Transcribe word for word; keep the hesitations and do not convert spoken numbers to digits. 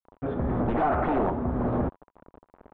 You gotta peel them.